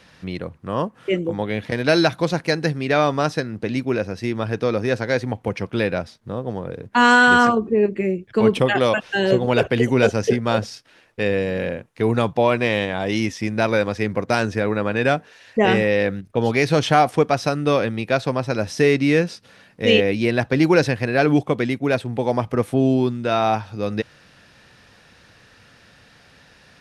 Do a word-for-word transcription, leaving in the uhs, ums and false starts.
miro, ¿no? Entiendo. Como que en general las cosas que antes miraba más en películas así, más de todos los días, acá decimos pochocleras, ¿no? Como de, Ah, ok, ok. Como pochoclo para, son como las películas así más eh, que uno pone ahí sin darle demasiada importancia de alguna manera. ya, Eh, como que eso ya fue pasando en mi caso más a las series sí, eh, y en las películas en general busco películas un poco más profundas, donde